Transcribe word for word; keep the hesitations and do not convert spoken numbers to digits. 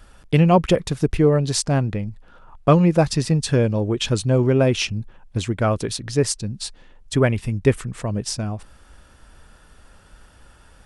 In an object of the pure understanding, only that is internal which has no relation, as regards its existence, to anything different from itself.